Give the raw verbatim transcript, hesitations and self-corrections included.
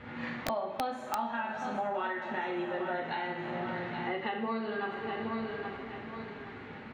Oh, plus I'll have some more water tonight even, but I've, I've had more than enough. I've had more than enough.